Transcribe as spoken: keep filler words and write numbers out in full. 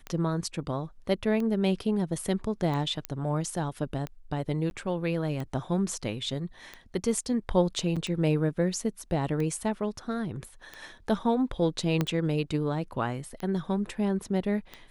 demonstrable that during the making of a simple dash of the Morse alphabet by the neutral relay at the home station, the distant pole changer may reverse its battery several times. The home pole changer may do likewise, and the home transmitter